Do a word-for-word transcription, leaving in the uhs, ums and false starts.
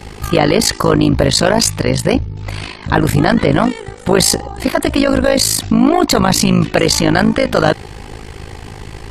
con impresoras tres D. Alucinante, ¿no? Pues fíjate que yo creo que es mucho más impresionante todavía